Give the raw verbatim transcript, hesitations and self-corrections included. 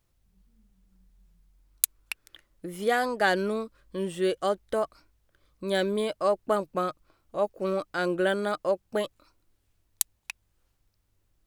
Vianganu nzue oto nyame okpakpa okun anglana okpen.